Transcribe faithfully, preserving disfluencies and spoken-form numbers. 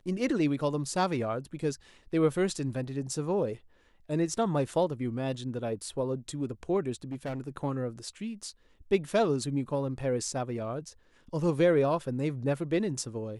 In Italy, we call them Savoyards because they were first invented in Savoy. And it's not my fault if you imagined that I'd swallowed two of the porters to be found at the corner of the streets, big fellows whom you call in Paris Savoyards, although very often they've never been in Savoy.